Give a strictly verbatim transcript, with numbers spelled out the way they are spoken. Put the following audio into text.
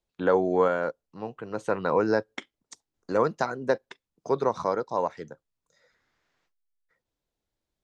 لو ممكن مثلا أقول لك، لو أنت عندك قدرة خارقة واحدة